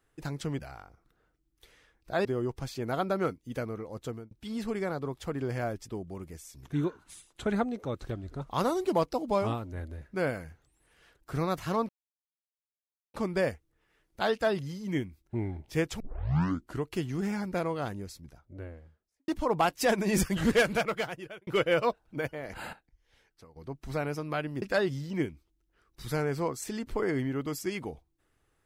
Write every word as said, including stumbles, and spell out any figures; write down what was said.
당첨이다. 딸이 되어 요파씨에 나간다면 이 단어를 어쩌면 삐 소리가 나도록 처리를 해야 할지도 모르겠습니다. 이거 처리합니까? 어떻게 합니까? 안 하는 게 맞다고 봐요. 아, 네네. 네. 그러나 단언 컨대 딸딸 이는 음. 제 청 그렇게 유해한 단어가 아니었습니다. 네. 스리퍼로 맞지 않는 이상 유해한 단어가 아니라는 거예요. 네. 적어도 부산에선 말입니다. 딸딸 이는 부산에서 슬리퍼의 의미로도 쓰이고